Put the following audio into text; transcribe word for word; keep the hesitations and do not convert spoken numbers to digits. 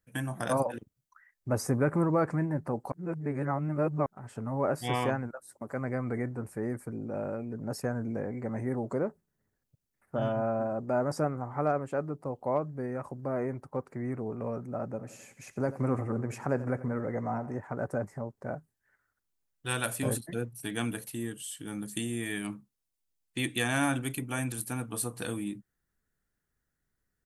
منه حلقات اه، حلوة. بس بلاك ميرور بقى كمان التوقعات اللي جاي عني بقى عشان هو اسس اه. يعني نفسه مكانه جامده جدا في ايه في ال- للناس يعني ال- الجماهير وكده. مم. فبقى مثلا لو حلقه مش قد التوقعات بياخد بقى ايه انتقاد كبير، واللي هو لا ده مش مش بلاك ميرور، دي مش حلقه بلاك ميرور يا جماعه، دي حلقه تانية وبتاع. لا لا، في فاهمني؟ مسلسلات جامدة كتير جامدة في في يعني. أنا البيكي بلايندرز ده أنا اتبسطت قوي.